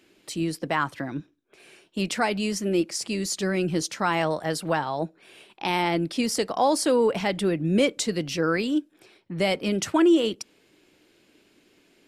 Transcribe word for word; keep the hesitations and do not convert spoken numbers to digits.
to use the bathroom. He tried using the excuse during his trial as well. And Cusick also had to admit to the jury that in twenty eighteen,